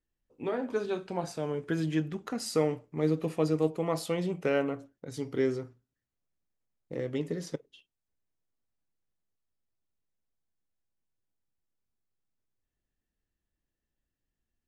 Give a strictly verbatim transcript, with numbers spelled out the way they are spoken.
Não é uma empresa de automação, é uma empresa de educação, mas eu estou fazendo automações internas nessa empresa. É bem interessante.